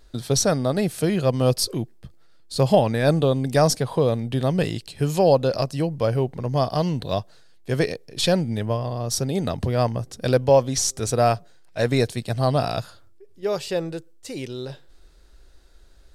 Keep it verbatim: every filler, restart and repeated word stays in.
För sen när ni fyra möts upp så har ni ändå en ganska skön dynamik. Hur var det att jobba ihop med de här andra? Jag vet, kände ni varandra sen innan programmet? Eller bara visste sådär, jag vet vilken han är? Jag kände till